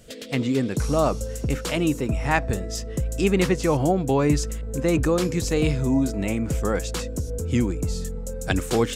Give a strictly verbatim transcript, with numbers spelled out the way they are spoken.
and you're in the club, if anything happens, even if it's your homeboys, they're going to say whose name first? Huey's. Unfortunately,